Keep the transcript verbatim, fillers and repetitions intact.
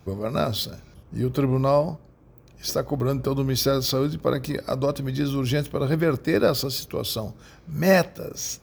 governança. E o tribunal está cobrando, então, do Ministério da Saúde para que adote medidas urgentes para reverter essa situação. Metas,